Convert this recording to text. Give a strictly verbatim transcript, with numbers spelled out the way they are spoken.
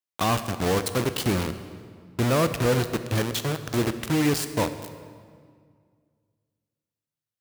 Afterwards by the king, who now turned his attention to the victorious spot.